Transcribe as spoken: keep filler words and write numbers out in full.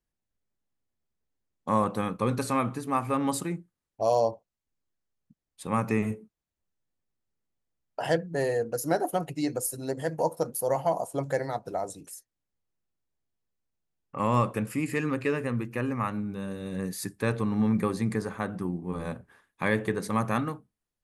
اه تمام. طب انت سمع بتسمع افلام مصري؟ اه، سمعت ايه؟ بحب. بس سمعت افلام كتير، بس اللي بحبه اكتر بصراحه افلام كريم عبد العزيز. اه كان في فيلم كده كان بيتكلم عن آه، الستات وان هم متجوزين كذا حد وحاجات كده، سمعت عنه؟